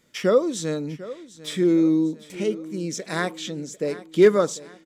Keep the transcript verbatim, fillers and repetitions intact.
chosen to take these actions that give us